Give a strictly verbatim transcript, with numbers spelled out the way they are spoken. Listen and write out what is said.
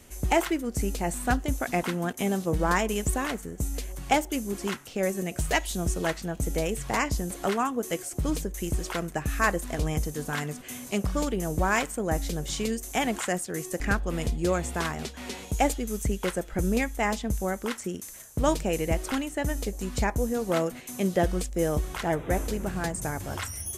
S B Boutique has something for everyone in a variety of sizes. S B Boutique carries an exceptional selection of today's fashions along with exclusive pieces from the hottest Atlanta designers, including a wide selection of shoes and accessories to complement your style. S B Boutique is a premier fashion for a boutique located at twenty-seven fifty Chapel Hill Road in Douglasville, directly behind Starbucks.